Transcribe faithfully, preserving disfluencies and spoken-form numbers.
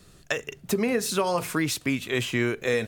To me, this is all a free speech issue, and